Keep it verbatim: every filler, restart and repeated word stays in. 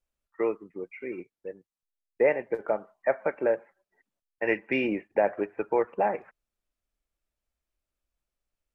grows into a tree, then, then it becomes effortless, and it be that which supports life.